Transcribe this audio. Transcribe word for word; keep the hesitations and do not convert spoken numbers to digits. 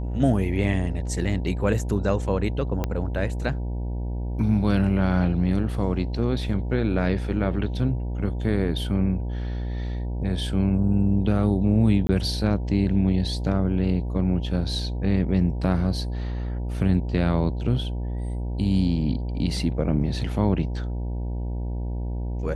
Muy bien, excelente. ¿Y cuál es tu D A O favorito como pregunta extra? Bueno, la, el mío, el favorito siempre, Life el Ableton. Creo que es un, es un D A O muy versátil, muy estable, con muchas eh, ventajas frente a otros. Y, y sí, para mí es el favorito.